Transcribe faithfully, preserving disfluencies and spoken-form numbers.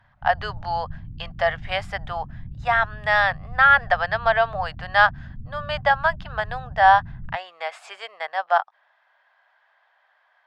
ꯑꯗꯨꯕꯨ ꯏꯟꯇꯔꯐꯦꯁ ꯑꯗꯨ ꯌꯥꯝꯅ ꯅꯥꯟꯗꯕꯅ ꯃꯔꯝ ꯑꯣꯏꯗꯨꯅ ꯅꯨꯃꯤꯠ ꯑꯃꯒꯤ ꯃꯅꯨꯡꯗ ꯑꯩꯅ ꯁꯤꯖꯤꯟꯅꯅꯕ